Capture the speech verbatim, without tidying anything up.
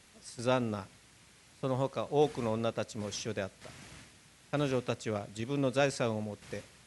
スザンナ、その他多くの女たちも一緒であった。彼女たちは自分の財産を持って